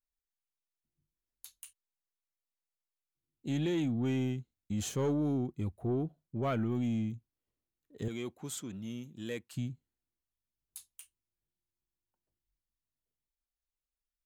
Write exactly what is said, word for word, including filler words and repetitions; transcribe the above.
ilé-ìwé ìṣòwò èkó wà lórí erékùṣù ní lekki.